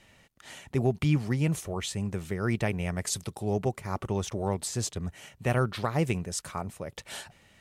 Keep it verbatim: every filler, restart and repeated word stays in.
They will be reinforcing the very dynamics of the global capitalist world system that are driving this conflict.